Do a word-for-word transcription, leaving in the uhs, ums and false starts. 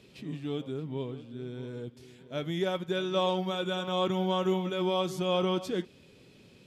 چی شده باشه. امی عبدالله اومدن آروم آروم لباسا رو چک